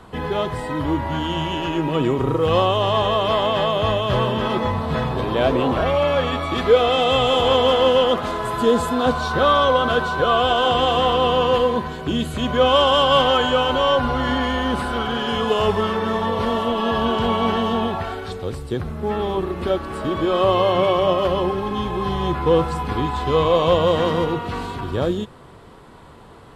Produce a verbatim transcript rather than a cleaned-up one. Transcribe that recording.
Как с любимою рад для меня и тебя здесь начало начал, и себя я на мысли ловлю, что с тех пор, как тебя у Невы повстречал, я и